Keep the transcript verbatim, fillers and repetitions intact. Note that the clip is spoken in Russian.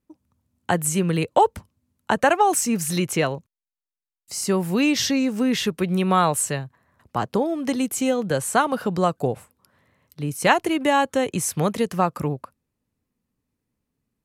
От земли оп, оторвался и взлетел. Все выше и выше поднимался. Потом долетел до самых облаков. Летят ребята и смотрят вокруг.